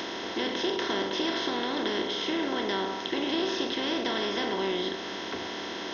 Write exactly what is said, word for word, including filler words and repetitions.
Le titre tire son nom de Sulmona, une ville située dans les Abruzzes.